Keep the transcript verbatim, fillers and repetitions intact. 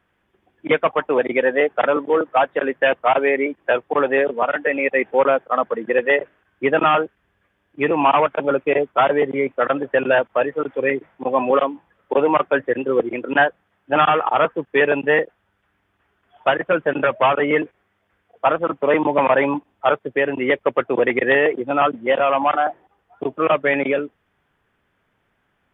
இயக்கப்பட்டு வருகிறது. கடல் போல் காட்சியளித்த காவேரி தற்பொழுது வறண்ட நீரை போல காணப்படுகிறது. இதனால் இரு மாவட்டங்களுக்கு காவேரியை கடந்து செல்ல பரிசல் துறை முகம் மூலம் பொதுமக்கள் சென்று வருகின்றனர். இதனால் அரசு பேருந்து பரிசல் சென்ற பாதையில் பரிசல் துறைமுகம் வரையும் அரசு பேருந்து இயக்கப்பட்டு வருகிறது. இதனால் ஏராளமான சுற்றுலா பயணிகள்